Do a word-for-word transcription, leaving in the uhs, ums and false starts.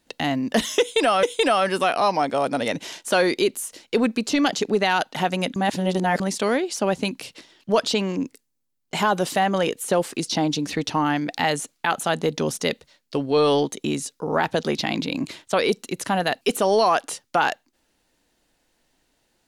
and, you know, you know, I'm just like, oh, my God, not again. So it's it would be too much without having it made into a family story. So I think watching how the family itself is changing through time as outside their doorstep, the world is rapidly changing. So it, it's kind of that, it's a lot, but